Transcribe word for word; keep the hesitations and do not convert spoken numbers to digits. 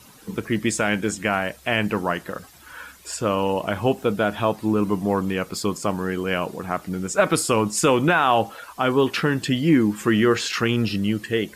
the creepy scientist guy, and a Riker. So I hope that that helped a little bit more in the episode summary layout what happened in this episode. So now I will turn to you for your strange new take.